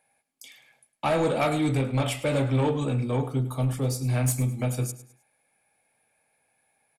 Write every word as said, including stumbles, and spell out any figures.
I would argue that much better global and local contrast enhancement methods